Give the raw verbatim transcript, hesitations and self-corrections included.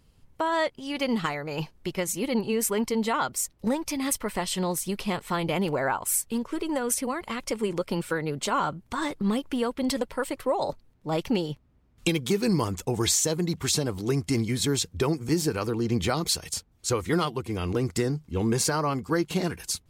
But you didn't hire me because you didn't use LinkedIn Jobs. LinkedIn has professionals you can't find anywhere else, including those who aren't actively looking for a new job, but might be open to the perfect role, like me. In a given month, over seventy percent of LinkedIn users don't visit other leading job sites. So if you're not looking on LinkedIn, you'll miss out on great candidates